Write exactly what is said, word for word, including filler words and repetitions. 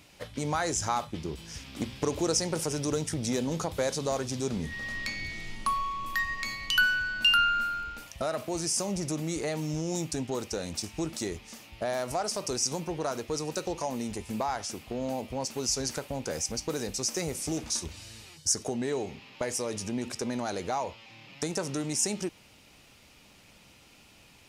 e mais rápido. E procura sempre fazer durante o dia, nunca perto da hora de dormir. Galera, a posição de dormir é muito importante. Por quê? É, vários fatores, vocês vão procurar depois, eu vou até colocar um link aqui embaixo com, com as posições que acontecem. Mas, por exemplo, se você tem refluxo, você comeu perto da hora de dormir, o que também não é legal, tenta dormir sempre